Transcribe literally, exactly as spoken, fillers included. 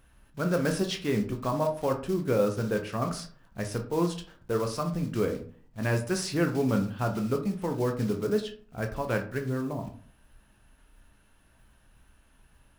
When the message came to come up for two girls and their trunks, I supposed there was something doing, and as this here woman had been looking for work in the village, I thought I'd bring her along.